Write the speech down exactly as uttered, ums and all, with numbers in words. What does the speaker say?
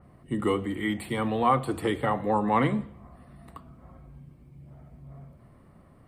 You go to the A T M a lot to take out more money.